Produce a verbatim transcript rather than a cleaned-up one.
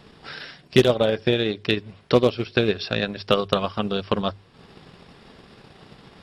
quiero agradecer que todos ustedes hayan estado trabajando de forma